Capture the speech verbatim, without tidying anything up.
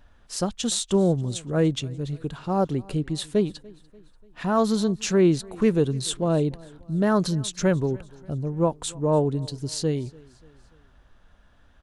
Such a storm was raging that he could hardly keep his feet. Houses and trees quivered and swayed, mountains trembled, and the rocks rolled into the sea.